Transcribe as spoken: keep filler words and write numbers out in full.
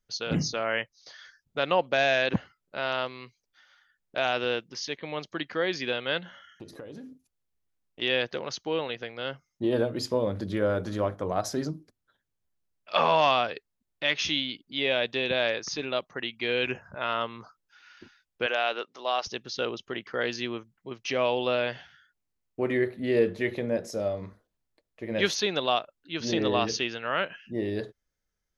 so they're not bad. Um, uh, the the second one's pretty crazy though, man. It's crazy. Yeah, don't want to spoil anything though. Yeah, don't be spoiling. Did you uh, did you like the last season? Oh, actually, yeah, I did. Eh? It set it up pretty good. Um, but uh, the, the last episode was pretty crazy with with Joel. Uh, what do you? Yeah, do you reckon that's um? Do you reckon that's... You've seen the la- You've yeah, seen the last yeah. season, right? Yeah.